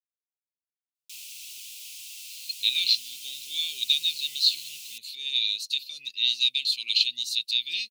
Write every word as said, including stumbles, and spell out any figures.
Et là, je vous renvoie aux dernières émissions qu'ont fait euh, Stéphane et Isabelle sur la chaîne I C T V.